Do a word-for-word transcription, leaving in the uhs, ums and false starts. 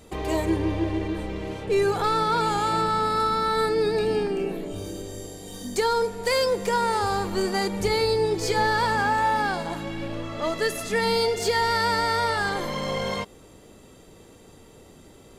You on. Don't think of the danger or the stranger.